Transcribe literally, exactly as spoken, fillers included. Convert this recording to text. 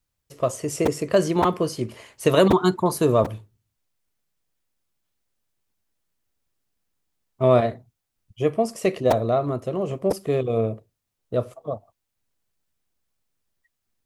pas. C'est c'est- c'est quasiment impossible. C'est vraiment inconcevable. Ouais. Je pense que c'est clair là maintenant. Je pense que euh, il y a...